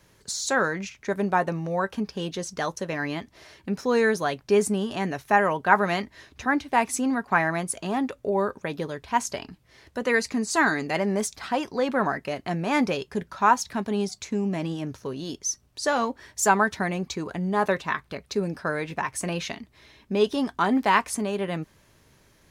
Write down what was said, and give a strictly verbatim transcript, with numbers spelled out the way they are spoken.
surge driven by the more contagious Delta variant, employers like Disney and the federal government turned to vaccine requirements and or regular testing. But there is concern that in this tight labor market, a mandate could cost companies too many employees. So some are turning to another tactic to encourage vaccination, making unvaccinated employees